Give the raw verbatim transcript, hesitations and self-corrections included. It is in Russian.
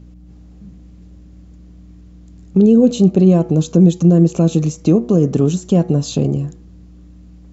Мне очень приятно, что между нами сложились теплые дружеские отношения.